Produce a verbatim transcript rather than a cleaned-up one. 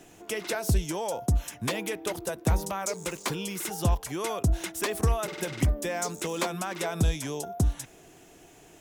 kechasi yo'q. Nega to'xtatasiz baribir tillisiz oq yo'l. Seyfroatda bitta ham to'lanmagani yo'q.